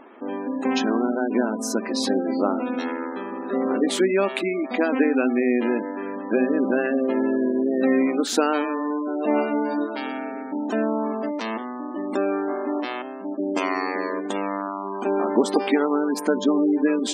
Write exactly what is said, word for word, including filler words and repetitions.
C'è una ragazza che se ne va, ma nei suoi occhi cade la neve e lei lo sa. Agosto chiama le stagioni del